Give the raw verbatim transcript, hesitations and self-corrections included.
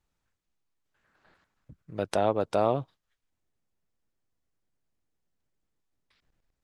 बताओ बताओ।